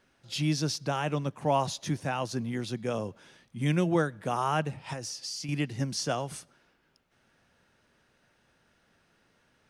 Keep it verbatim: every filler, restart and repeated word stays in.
Jesus died on the cross two thousand years ago. You know where God has seated himself?